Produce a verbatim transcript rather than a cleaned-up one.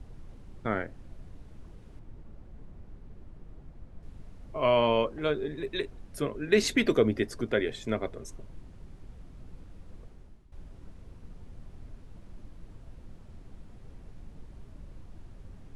はい。ああ、らレ、レ、その、レシピとか見て作ったりはしなかったんですか？